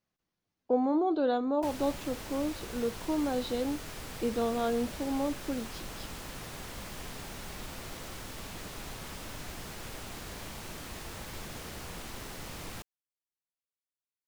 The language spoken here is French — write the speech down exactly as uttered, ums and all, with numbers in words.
Au moment de la mort d'Antiochos, le Commagène est dans une tourmente politique.